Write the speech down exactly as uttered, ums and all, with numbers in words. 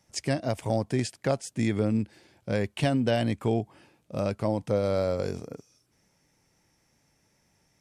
Tican a affronté Scott Stevens, euh, Ken Danico euh, contre... Euh,